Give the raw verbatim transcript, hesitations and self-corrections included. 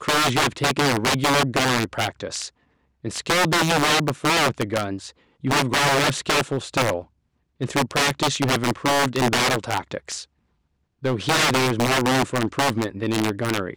Cruz, you have taken a regular gunnery practice, and skilled though you were before with the guns, you have grown more skillful still, and through practice you have improved in battle tactics, though here there is more room for improvement than in your gunnery.